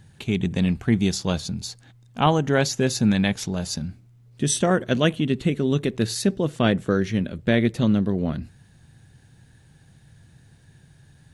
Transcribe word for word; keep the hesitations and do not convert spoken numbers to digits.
indicated than in previous lessons. I'll address this in the next lesson. To start, I'd like you to take a look at the simplified version of Bagatelle number one.